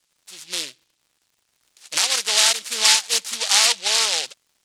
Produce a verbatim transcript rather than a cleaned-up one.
This is me. And I want to go out into our, into our world.